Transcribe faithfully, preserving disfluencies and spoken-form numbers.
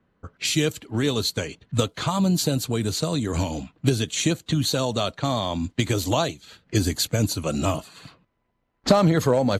Shift Real Estate, the common sense way to sell your home. Visit shift to sell dot com because life is expensive enough. Tom here for all my